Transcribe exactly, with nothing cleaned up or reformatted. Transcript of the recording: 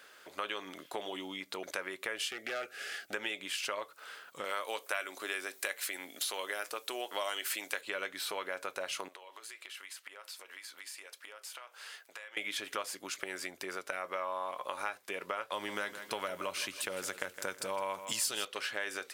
nagyon komoly újító tevékenységgel, de mégiscsak ö, ott állunk, hogy ez egy techfin szolgáltató, valami fintech jellegű szolgáltatáson dolgozik, és visz piac, vagy visz, visz ilyet piacra, de mégis egy klasszikus pénzintézet áll be a, a háttérbe, ami meg tovább lassítja ezeket, tehát a iszonyatos helyzet